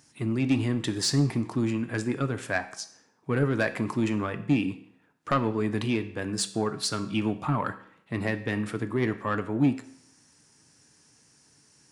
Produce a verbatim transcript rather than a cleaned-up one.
in leading him to the same conclusion as the other facts, whatever that conclusion might be, probably that he had been the sport of some evil power, and had been for the greater part of a week